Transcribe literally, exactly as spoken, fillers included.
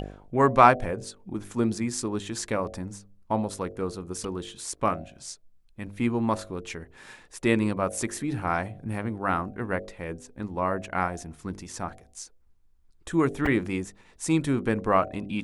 were bipeds with flimsy siliceous skeletons, almost like those of the siliceous sponges, and feeble musculature, standing about six feet high and having round, erect heads and large eyes and flinty sockets. Two or three of these seem to have been brought in each